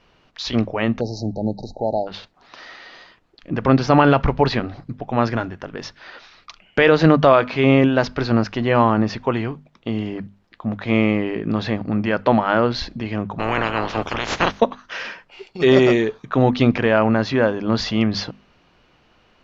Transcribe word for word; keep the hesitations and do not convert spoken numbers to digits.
cincuenta, sesenta metros cuadrados. De pronto está mal la proporción, un poco más grande tal vez. Pero se notaba que las personas que llevaban ese colegio, eh, como que, no sé, un día tomados, dijeron como, bueno, hagamos un colegio. Eh, como quien crea una ciudad en los Sims.